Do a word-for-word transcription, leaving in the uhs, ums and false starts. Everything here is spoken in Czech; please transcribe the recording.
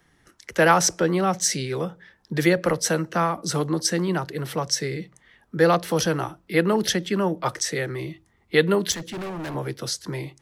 která splnila cíl dvě procenta zhodnocení nad inflaci, byla tvořena jednou třetinou akciemi, jednou třetinou nemovitostmi